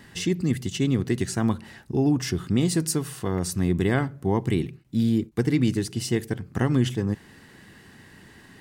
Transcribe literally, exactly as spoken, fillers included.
считанные в течение вот этих самых лучших месяцев с ноября по апрель. И потребительский сектор, промышленный,